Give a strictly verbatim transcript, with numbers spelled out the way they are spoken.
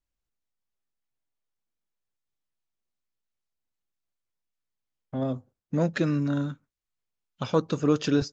اه، ممكن آه، احطه في الواتش ليست.